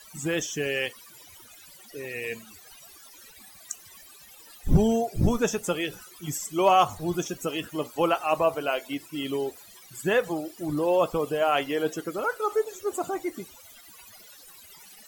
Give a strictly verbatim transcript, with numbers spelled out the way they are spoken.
זה ש הוא הוא זה שצריך לסלוח, הוא זה שצריך לבוא לאבא ולהגיד כאילו זה, והוא לא, אתה יודע, הילד שכזה רק רציתי שתשחק איתי.